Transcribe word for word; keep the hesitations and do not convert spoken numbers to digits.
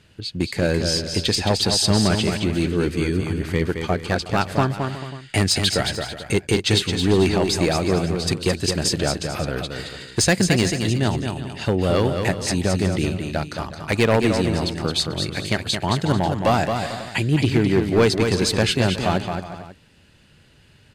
because it just helps us so much if you leave a review on your favorite podcast platform and subscribe. It, it just really helps the algorithms to get this message out to others. The second thing is email me, hello at z dog m d dot com. I get all these emails personally. I can't respond to them all, but I need to hear your voice because especially on pod